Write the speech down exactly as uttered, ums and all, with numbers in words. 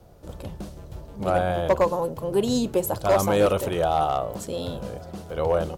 ¿Por qué? Bueno, un poco con, con gripe, esas estaba cosas. Estaba medio ¿viste? resfriado. Sí. Pero bueno.